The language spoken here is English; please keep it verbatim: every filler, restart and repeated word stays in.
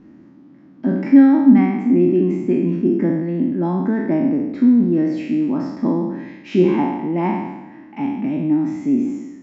A cure meant living significantly longer than the two years she was told she had left at diagnosis.